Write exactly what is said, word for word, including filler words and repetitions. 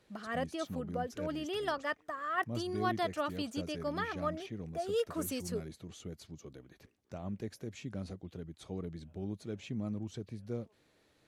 भारतीय फुटबल टोलीले लगातार तीनवटा ट्रफी जितेकोमा म निकै खुसी छु। და ამ ტექსტებში განსაკუთრებით ცხოვრების ბოლო წლებში მან რუსეთის და